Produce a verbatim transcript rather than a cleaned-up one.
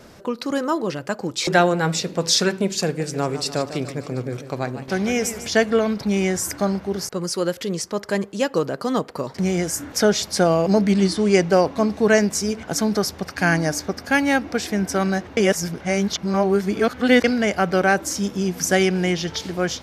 Kultury Małgorzata Kuć. Udało nam się po trzyletniej przerwie wznowić to piękne konopkowanie. To nie jest przegląd, nie jest konkurs. Pomysłodawczyni spotkań Jagoda Konopko. Nie jest coś, co mobilizuje do konkurencji, a są to spotkania. Spotkania poświęcone jest chęć nowych i wzajemnej adoracji i wzajemnej życzliwości.